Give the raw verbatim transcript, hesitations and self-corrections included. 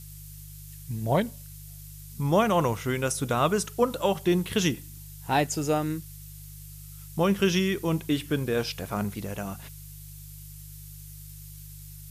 Moin. Moin Onno, schön, dass du da bist und auch den Krischi. Hi zusammen. Moin Krischi und ich bin der Stefan wieder da.